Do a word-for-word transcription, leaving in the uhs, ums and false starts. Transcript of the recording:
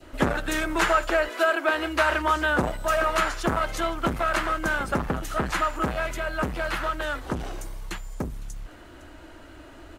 Gördüğüm bu paketler benim dermanım. Hoppa yavaşça açıldı fermanım. Sakın kaçma buraya gel lan kezbanım.